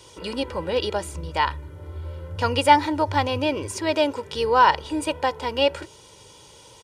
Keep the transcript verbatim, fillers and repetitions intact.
유니폼을 입었습니다. 경기장 한복판에는 스웨덴 국기와 흰색 바탕의